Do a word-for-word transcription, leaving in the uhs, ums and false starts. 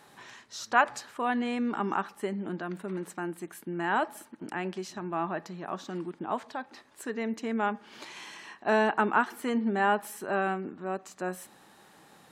Stadt vornehmen am achtzehnten und am fünfundzwanzigsten März. Eigentlich haben wir heute hier auch schon einen guten Auftakt zu dem Thema. Am achtzehnten März wird das